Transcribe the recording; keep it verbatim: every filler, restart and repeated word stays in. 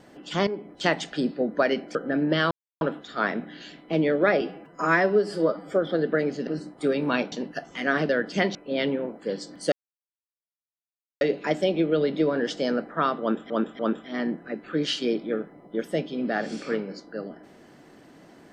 can catch people, but it's an amount of time. And you're right. I was the first one to bring it to was doing my, and I had their attention annual visit. So I think you really do understand the problem, and I appreciate your, your thinking about it and putting this bill in.